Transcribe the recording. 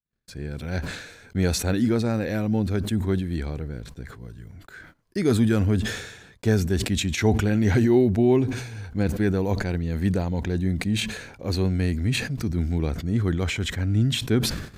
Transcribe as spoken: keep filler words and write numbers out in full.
szélre. Mi aztán igazán elmondhatjuk, hogy viharvertek vagyunk. Igaz ugyan, hogy kezd egy kicsit sok lenni a jóból, mert például akármilyen vidámak legyünk is, azon még mi sem tudunk mulatni, hogy lassacskán nincs több